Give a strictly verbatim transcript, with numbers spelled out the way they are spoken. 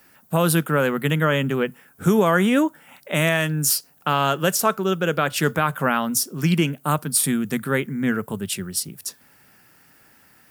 Pose Ukulele, we're getting right into it. Who are you? And uh, let's talk a little bit about your backgrounds leading up to the great miracle that you received.